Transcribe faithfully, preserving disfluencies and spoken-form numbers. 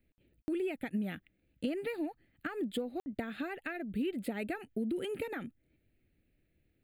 ᱠᱩᱞᱤ ᱟᱠᱟᱫ ᱢᱮᱭᱟ, ᱮᱱᱨᱮᱦᱚᱸ ᱟᱢ ᱡᱚᱦᱚᱲ ᱰᱟᱦᱟᱨ ᱟᱨ ᱵᱷᱤᱲ ᱡᱟᱭᱜᱟᱢ ᱩᱫᱩᱜ ᱟᱹᱧ ᱠᱟᱱᱟᱢ ᱾